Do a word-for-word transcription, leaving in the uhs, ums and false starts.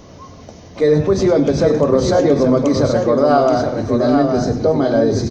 que después iba a empezar por Rosario, como aquí se recordaba, y finalmente se toma la decisión